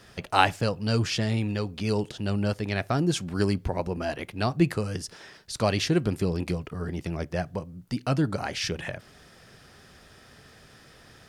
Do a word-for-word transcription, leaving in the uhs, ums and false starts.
Like, I felt no shame, no guilt, no nothing. And I find this really problematic, not because Scotty should have been feeling guilt or anything like that, but the other guy should have.